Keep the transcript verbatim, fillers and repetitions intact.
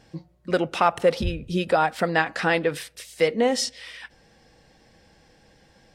little pop that he, he got from that kind of fitness.